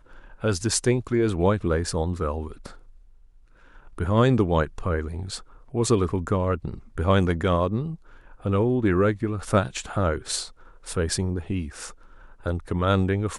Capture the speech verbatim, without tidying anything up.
as distinctly as white lace on velvet. Behind the white palings was a little garden. Behind the garden, an old irregular thatched house, facing the heath, and commanding a